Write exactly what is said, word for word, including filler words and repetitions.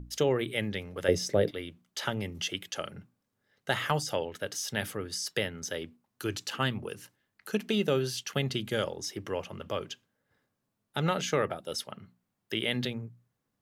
story ending with a slightly tongue-in-cheek tone. The household that Snaefru spends a good time with could be those twenty girls he brought on the boat. I'm not sure about this one. The ending